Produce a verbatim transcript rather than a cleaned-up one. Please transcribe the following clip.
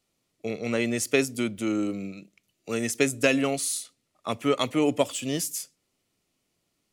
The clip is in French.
on, on a une espèce de, de, on a une espèce d'alliance un peu, un peu opportuniste